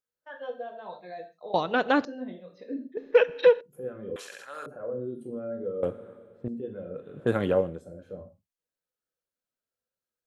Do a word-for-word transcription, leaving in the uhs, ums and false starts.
那那那那我大概哇，那那真的很有钱，非常有钱。他在台湾就是住在那个新店的非常遥远的山上。